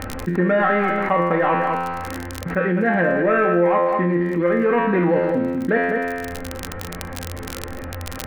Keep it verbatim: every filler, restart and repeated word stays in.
بسماع حرفي عطف، فإنها واو عطف استعيرت للوصل.